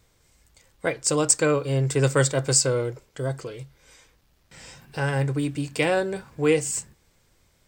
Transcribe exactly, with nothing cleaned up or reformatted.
Right, so let's go into the first episode directly. And we began with